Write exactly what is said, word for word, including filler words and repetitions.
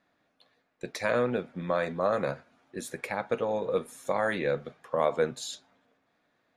The town of Maimana is the capital of Faryab province.